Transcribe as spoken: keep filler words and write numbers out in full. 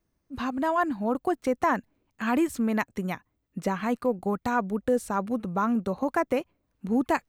ᱵᱷᱟᱵᱱᱟᱣᱟᱱ ᱦᱚᱲ ᱠᱚ ᱪᱮᱛᱟᱱ ᱟᱹᱲᱤᱥ ᱢᱮᱱᱟᱜ ᱛᱤᱧᱟᱹ ᱡᱟᱦᱟᱸᱭ ᱠᱚ ᱜᱚᱴᱟᱼᱵᱩᱴᱟᱹ ᱥᱟᱹᱵᱩᱫᱽ ᱵᱟᱝ ᱫᱚᱦᱚ ᱠᱟᱛᱮ ᱵᱷᱩᱛᱼᱟᱜ